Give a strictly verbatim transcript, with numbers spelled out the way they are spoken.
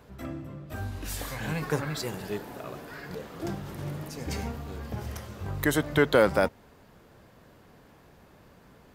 No niin, kato, niin siellä se tyttö on. Kysy tytöltä.